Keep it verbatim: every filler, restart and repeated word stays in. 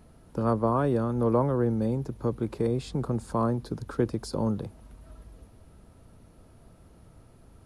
Dravaya no longer remained a publication confined to the critics only.